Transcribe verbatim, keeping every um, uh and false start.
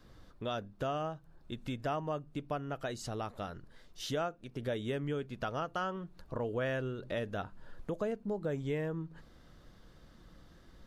nga adda iti damag ti pannakaisalakan. Siak iti gayemyo iti tangatang Roel Eda. No kayat mo gayem